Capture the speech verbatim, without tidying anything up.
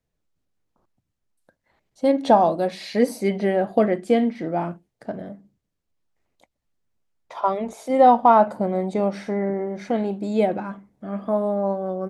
先找个实习制或者兼职吧，可能长期的话，可能就是顺利毕业吧，然后